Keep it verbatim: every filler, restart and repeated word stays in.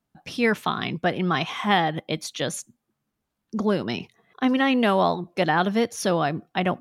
appear fine, but in my head, it's just gloomy. I mean, I know I'll get out of it, so I'm, I don't